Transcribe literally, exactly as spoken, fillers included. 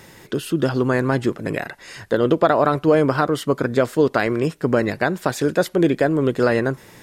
Itu sudah lumayan maju pendengar. Dan untuk para orang tua yang harus bekerja full time nih, kebanyakan fasilitas pendidikan memiliki layanan